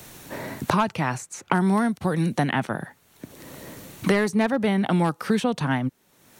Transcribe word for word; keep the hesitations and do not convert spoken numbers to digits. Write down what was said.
Podcasts are more important than ever. There's never been a more crucial time